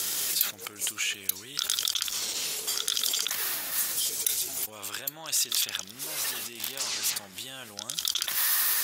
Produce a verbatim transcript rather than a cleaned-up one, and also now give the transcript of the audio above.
Est-ce qu'on peut le toucher? Oui. On va vraiment essayer de faire masse de dégâts en restant bien loin.